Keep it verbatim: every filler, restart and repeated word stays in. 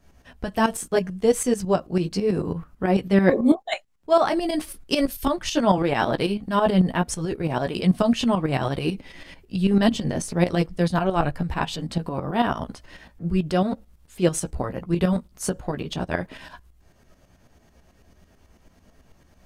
But that's like, this is what we do, right? There. Well, I mean, in in functional reality, not in absolute reality, in functional reality, you mentioned this, right? Like, there's not a lot of compassion to go around. We don't feel supported. We don't support each other.